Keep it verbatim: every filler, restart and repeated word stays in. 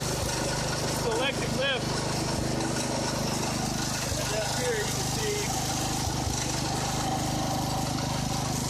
Selective lift. And up here you can see